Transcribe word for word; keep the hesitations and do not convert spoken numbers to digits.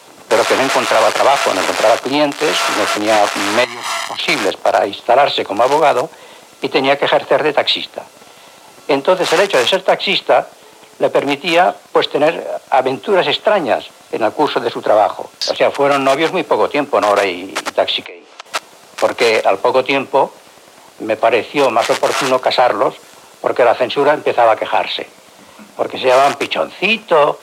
pero que no encontraba trabajo, no encontraba clientes, no tenía medios posibles para instalarse como abogado y tenía que ejercer de taxista. Entonces el hecho de ser taxista le permitía pues tener aventuras extrañas en el curso de su trabajo. O sea, fueron novios muy poco tiempo, Nora y, y Taxi Key, porque al poco tiempo me pareció más oportuno casarlos porque la censura empezaba a quejarse, porque se llamaban Pichoncito,